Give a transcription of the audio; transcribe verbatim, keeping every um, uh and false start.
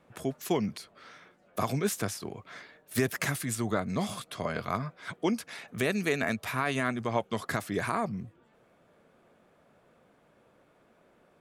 pro Pfund. Warum ist das so? Wird Kaffee sogar noch teurer? Und werden wir in ein paar Jahren überhaupt noch Kaffee haben?